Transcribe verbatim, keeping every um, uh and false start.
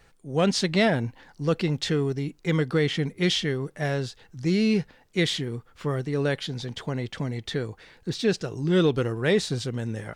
once again looking to the immigration issue as the issue for the elections in twenty twenty-two. There's just a little bit of racism in there.